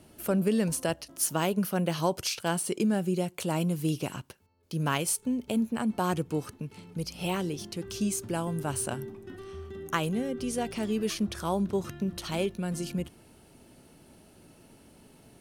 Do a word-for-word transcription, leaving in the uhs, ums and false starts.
Von Willemstad zweigen von der Hauptstraße immer wieder kleine Wege ab. Die meisten enden an Badebuchten mit herrlich türkisblauem Wasser. Eine dieser karibischen Traumbuchten teilt man sich mit